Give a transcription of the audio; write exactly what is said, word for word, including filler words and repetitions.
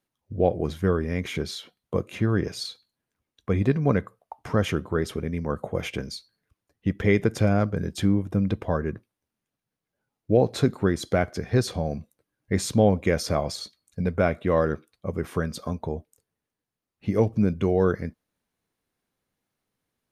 Walt was very anxious, but curious. But he didn't want to pressure Grace with any more questions. He paid the tab, and the two of them departed. Walt took Grace back to his home, a small guest house in the backyard of a friend's uncle. He opened the door and